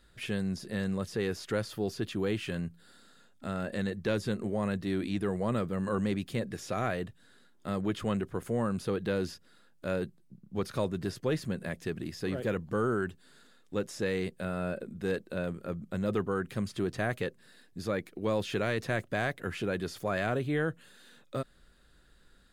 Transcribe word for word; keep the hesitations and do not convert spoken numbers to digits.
options in, let's say, a stressful situation, uh, and it doesn't want to do either one of them, or maybe can't decide uh, which one to perform, so it does uh, what's called the displacement activity. So you've right. got a bird, let's say, uh, that uh, uh, another bird comes to attack it. He's like, well, should I attack back or should I just fly out of here? Uh,